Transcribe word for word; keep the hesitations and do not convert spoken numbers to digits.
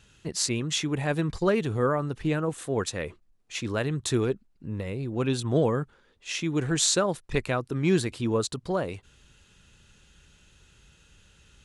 It seemed she would have him play to her on the pianoforte. She led him to it, nay, what is more, she would herself pick out the music he was to play.